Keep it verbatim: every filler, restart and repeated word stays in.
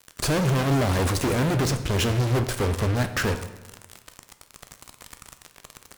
Return home alive was the only bit of pleasure he hoped for from that trip.